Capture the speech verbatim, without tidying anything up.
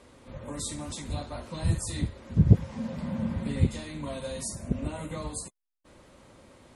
Borussia Mönchengladbach play to be a game where there's no goals.